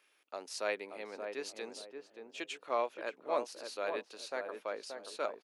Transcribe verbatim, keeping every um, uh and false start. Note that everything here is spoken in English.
On sighting him in the distance, Chichikov at once decided to sacrifice himself.